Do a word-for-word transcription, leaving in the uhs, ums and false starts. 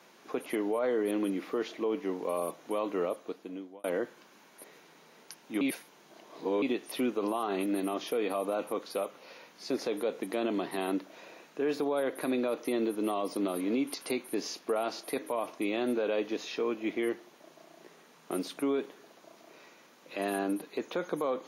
put your wire in when you first load your uh, welder up with the new wire. You feed it through the line, and I'll show you how that hooks up. Since I've got the gun in my hand, there's the wire coming out the end of the nozzle. Now you need to take this brass tip off the end that I just showed you here, unscrew it, and it took about